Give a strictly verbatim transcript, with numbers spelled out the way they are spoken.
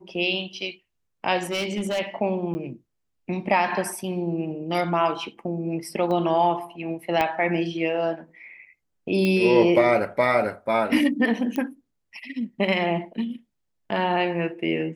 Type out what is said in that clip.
quente, às vezes é com um prato assim normal, tipo um estrogonofe, um filé parmegiano. Ô, E para, para, para. é, ai meu Deus.